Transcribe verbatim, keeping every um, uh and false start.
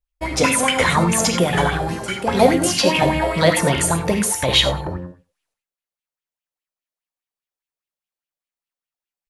just comes together. Len's Chicken, let's make something special.